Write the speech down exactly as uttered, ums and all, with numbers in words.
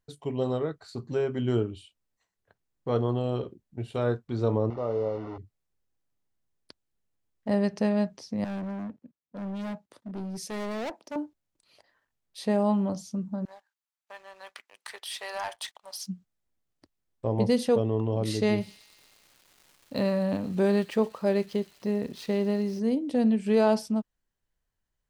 kullanarak kısıtlayabiliyoruz. Ben onu müsait bir zamanda ayarlayayım. Evet evet yani onu yap bilgisayara yap da şey olmasın hani önüne bir kötü şeyler çıkmasın. Bir Tamam, de ben çok onu halledeyim. şey e, böyle çok hareketli şeyler izleyince hani rüyasına